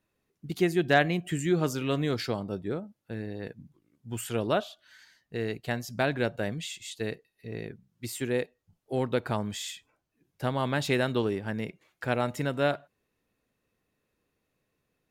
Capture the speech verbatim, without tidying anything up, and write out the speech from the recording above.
Bir kez diyor derneğin tüzüğü hazırlanıyor şu anda diyor e, bu sıralar. E, kendisi Belgrad'daymış işte e, bir süre orada kalmış tamamen şeyden dolayı hani karantinada